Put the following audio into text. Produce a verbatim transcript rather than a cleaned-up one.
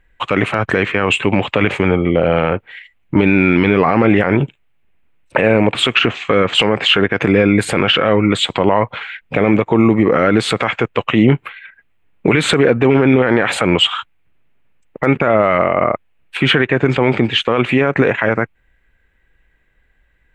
مختلفة، هتلاقي فيها أسلوب مختلف من ال من من العمل يعني. آه، ما تثقش في في سمعة الشركات اللي هي لسه ناشئة واللي لسه طالعة. الكلام ده كله بيبقى لسه تحت التقييم، ولسه بيقدموا منه يعني أحسن نسخ. فأنت في شركات أنت ممكن تشتغل فيها تلاقي حياتك